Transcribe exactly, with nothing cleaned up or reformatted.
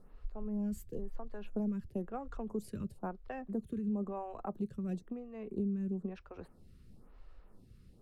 Natomiast są też w ramach tego konkursy otwarte, do których mogą aplikować gminy i my również korzystamy.